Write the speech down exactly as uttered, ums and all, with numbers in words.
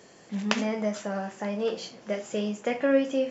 and then there's a signage that says decorative